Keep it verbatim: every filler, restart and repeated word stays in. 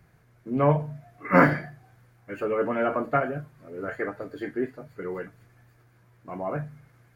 No, eso es lo que pone la pantalla. La verdad es que es bastante simplista, pero bueno, vamos a ver.